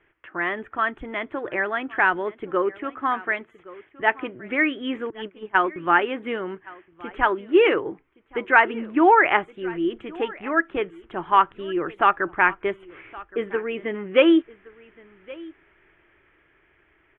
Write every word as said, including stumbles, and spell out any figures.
transcontinental airline travel to go to a conference that could very easily be held via Zoom to tell you that driving your S U V to take your kids to hockey or soccer practice is the reason they